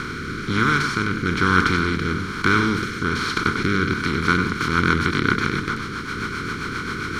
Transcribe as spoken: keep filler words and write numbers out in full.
U S Senate Majority Leader Bill Frist appeared at the event via videotape.